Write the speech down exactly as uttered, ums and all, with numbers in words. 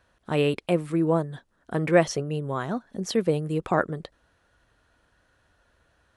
I ate every one, undressing meanwhile and surveying the apartment.